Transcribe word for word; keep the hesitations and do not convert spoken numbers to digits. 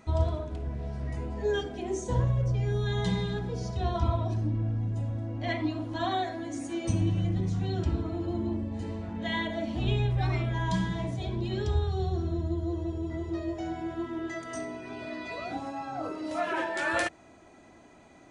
Look inside you and be strong, and you'll finally see the truth, that a hero lies in you.